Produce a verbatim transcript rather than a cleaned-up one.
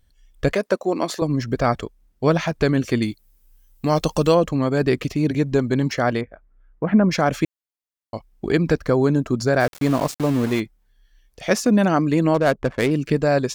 تكاد تكون أصلا مش بتاعته ولا حتى ملك ليه، معتقدات ومبادئ كتير جدا بنمشي عليها وإحنا مش عارفين وإمتى اتكونت واتزرعت فينا أصلا وليه. تحس إننا عاملين وضع التفعيل كده